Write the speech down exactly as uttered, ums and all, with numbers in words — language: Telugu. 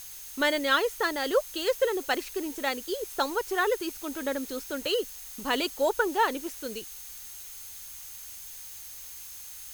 మన న్యాయస్థానాలు కేసులను పరిష్కరించడానికి సంవత్సరాలు తీసుకుంటుండడం చూస్తుంటే భలే కోపంగా అనిపిస్తుంది.